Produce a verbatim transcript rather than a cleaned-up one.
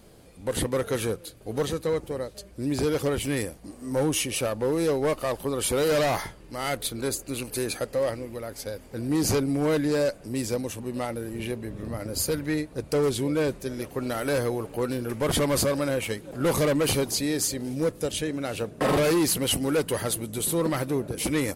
برشا بركجات وبرشا توترات. الميزانية الاخرى شنية؟ ماهوش شعبوية وواقع القدرة الشرائية راح، ما عادش الناس تنجم تعيش، حتى واحد يقول عكس هذا. الميزة الموالية ميزة مش بمعنى الإيجابي بالمعنى السلبي. التوازنات اللي قلنا عليها والقوانين البرشا ما صار منها شيء. الأخرى مشهد سياسي موتر شيء من عجب. الرئيس مشمولاته حسب الدستور محدودة. شنية؟